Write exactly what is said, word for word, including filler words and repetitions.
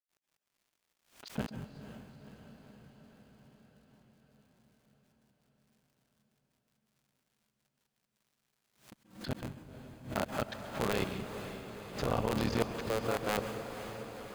Por aí, sei lá, vou dizer